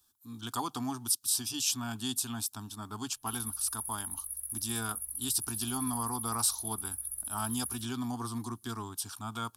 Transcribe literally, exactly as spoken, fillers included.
Для кого-то может быть специфичная деятельность, там, не знаю, добычи полезных ископаемых, где есть определенного рода расходы, они определенным образом группируются, их надо